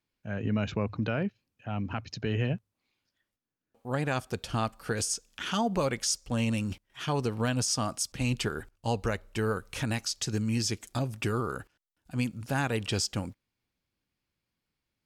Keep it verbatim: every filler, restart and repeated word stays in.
Uh, you're most welcome, Dave. I'm happy to be here. Right off the top, Chris, how about explaining how the Renaissance painter Albrecht Dürer connects to the music of Dürer? I mean, that I just don't.